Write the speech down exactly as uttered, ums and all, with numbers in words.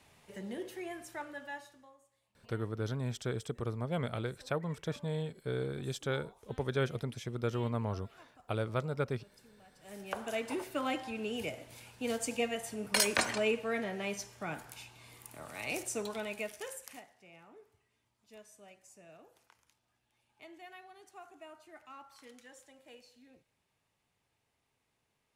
Tego wydarzenia jeszcze, jeszcze porozmawiamy, ale chciałbym wcześniej y, jeszcze opowiedziałeś o tym, co się wydarzyło na morzu, ale ważne dla tych... But I do feel like you need it, you know, to give it some great flavor and a nice crunch. All right, so we're going to get this cut down, just like so. And then I want to talk about your option, just in case you...